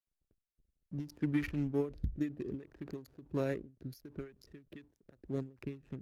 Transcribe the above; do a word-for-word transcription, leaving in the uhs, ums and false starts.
Distribution board split the electrical supply into separate circuits at one location.